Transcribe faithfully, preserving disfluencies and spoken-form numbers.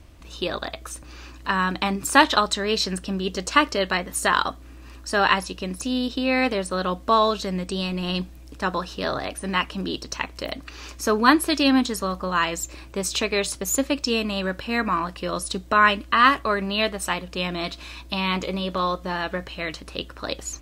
the helix. Um, and such alterations can be detected by the cell. So as you can see here, there's a little bulge in the D N A double helix, and that can be detected. So once the damage is localized, this triggers specific D N A repair molecules to bind at or near the site of damage and enable the repair to take place.